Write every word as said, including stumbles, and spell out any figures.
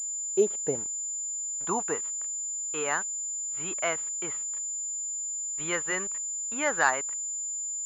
Ich bin. Du bist. Er, sie, es ist. Wir sind, ihr seid.